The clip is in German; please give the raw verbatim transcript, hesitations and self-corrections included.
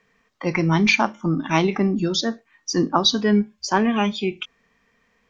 Der Gemeinschaft vom heiligen Josef sind außerdem zahlreiche